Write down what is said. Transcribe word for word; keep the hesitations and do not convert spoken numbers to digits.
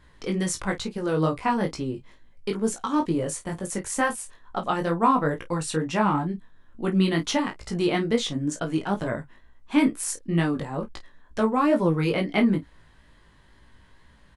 In this particular locality, it was obvious that the success of either Robert or Sir John would mean a check to the ambitions of the other, hence, no doubt, the rivalry and enmity.